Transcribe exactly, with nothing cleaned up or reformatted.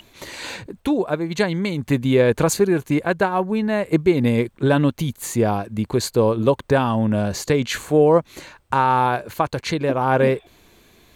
Tu avevi già in mente di eh, trasferirti a Darwin, ebbene la notizia di questo lockdown uh, stage four ha fatto accelerare